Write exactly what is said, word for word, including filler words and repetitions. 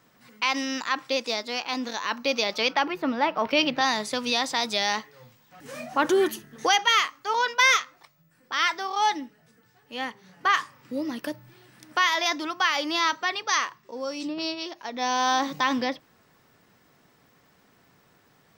end update ya coy, end update ya coy. Tapi sebenarnya oke okay, kita save biasa aja. Waduh, woi pak, turun pak, pak turun. Ya pak, oh my god, pak lihat dulu pak, ini apa nih pak? Oh ini ada tangga.